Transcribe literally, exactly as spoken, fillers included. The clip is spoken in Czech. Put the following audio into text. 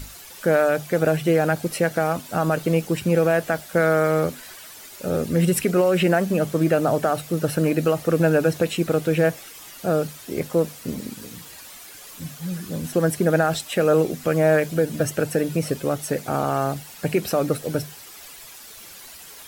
k, ke vraždě Jana Kuciaka a Martiny Kušnírové, tak mi vždycky bylo žinantní odpovídat na otázku, zda jsem někdy byla v podobném nebezpečí, protože jako slovenský novinář čelil úplně jakoby bezprecedentní situaci a taky psal dost o bez,